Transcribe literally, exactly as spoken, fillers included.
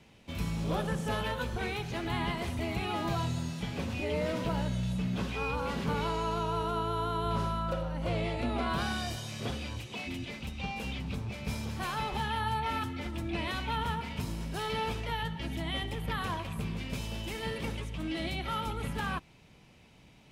Was the son of a preacher man. He was, he was, uh-huh, he was. How well I remember the look that was in his eyes. Didn't get this from me, hold the slide.